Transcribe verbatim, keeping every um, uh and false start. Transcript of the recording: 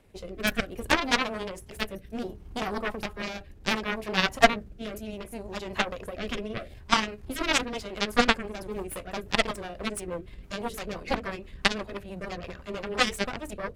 because I don't know how millionaires expected me, you know, a little girl from South Korea, I'm a girl from Trinidad, to ever be on T V next to legend Tyra Banks. Like, are you kidding me? Um, he sent me that information, and it was from my because I was really, really sick. Like, I, was, I had to go to the emergency room, and he was just like, no, you're not going. I have no appointment for you, build that right now. And then when we went to Super Office Depot,